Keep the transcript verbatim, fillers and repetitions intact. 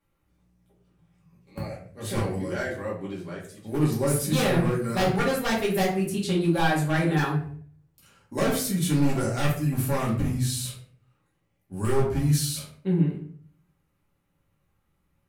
So when you ask Rob, what is life teaching? What is life teaching yeah, right now? Like, what is life exactly teaching you guys right now? Life's teaching me that after you find peace, real peace, mm-hmm.